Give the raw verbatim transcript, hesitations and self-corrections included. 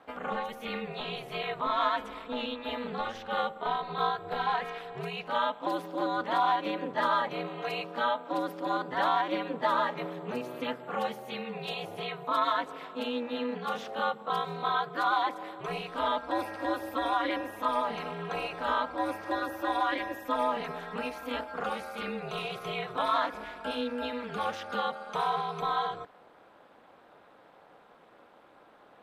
Просим не зевать и немножко помогать. Мы капусту давим, давим, мы капусту давим, давим. Мы всех просим не зевать и немножко помогать. Мы капустку солим, солим, мы капустку солим, солим. Мы всех просим не зевать и немножко помогать.